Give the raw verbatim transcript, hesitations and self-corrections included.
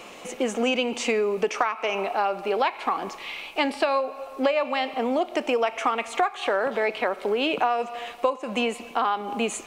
is leading to the trapping of the electrons. And so Leah went and looked at the electronic structure very carefully of both of these, um, these